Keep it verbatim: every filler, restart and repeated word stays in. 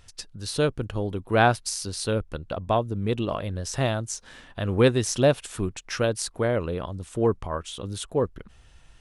The serpent holder grasps the serpent above the middle in his hands, and with his left foot treads squarely on the foreparts of the scorpion.